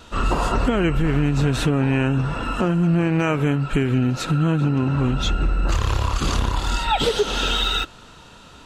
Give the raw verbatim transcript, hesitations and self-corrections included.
Ale piwnicy są nie, ale na wiem piwnicy, na tym być.